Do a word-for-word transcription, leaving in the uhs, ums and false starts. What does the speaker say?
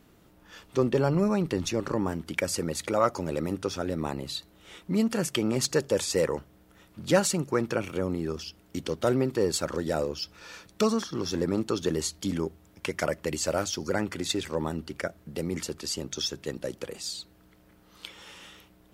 donde la nueva intención romántica se mezclaba con elementos alemanes, mientras que en este tercero ya se encuentran reunidos y totalmente desarrollados todos los elementos del estilo que caracterizará su gran crisis romántica de mil setecientos setenta y tres.